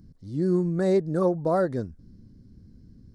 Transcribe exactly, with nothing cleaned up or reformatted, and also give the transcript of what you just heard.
You made no bargain.